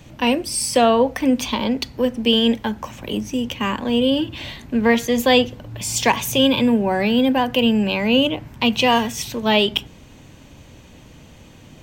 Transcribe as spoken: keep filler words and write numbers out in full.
I'm so content with being a crazy cat lady versus like stressing and worrying about getting married. I just like